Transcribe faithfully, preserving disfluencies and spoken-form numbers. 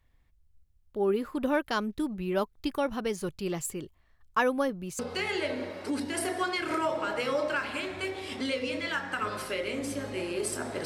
পৰিশোধৰ কামটো বিৰক্তিকৰভাৱে জটিল আছিল আৰু মই বিচ